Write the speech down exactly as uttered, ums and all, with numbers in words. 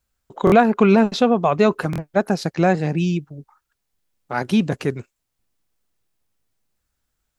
كلها كلها شبه بعضيها، وكاميراتها شكلها غريب وعجيبة كده.